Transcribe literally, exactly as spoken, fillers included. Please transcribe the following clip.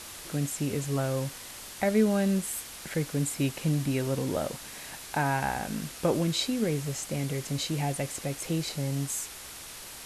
frequency is low. Everyone's frequency can be a little low. Um, but when she raises standards and she has expectations,